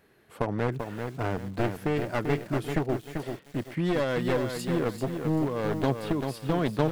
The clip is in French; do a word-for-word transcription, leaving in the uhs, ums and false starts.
formel, euh, de fait avec le sureau. Et puis, euh, il y a aussi euh, beaucoup euh, d'antioxydants et d'antioxydants